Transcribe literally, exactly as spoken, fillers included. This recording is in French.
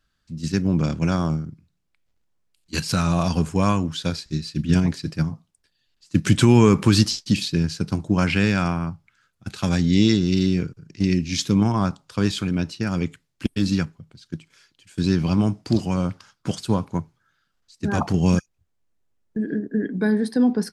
qui disaient, bon, bah voilà, euh, il y a ça à revoir, ou ça, c'est c'est bien, et cetera. C'était plutôt euh, positif, c'est- ça t'encourageait à, à travailler et, euh, et justement à travailler sur les matières avec plaisir, quoi, parce que tu, tu le faisais vraiment pour, euh, pour toi, quoi. C'était pas pour... euh, Mm, mm, mm. Ben justement, parce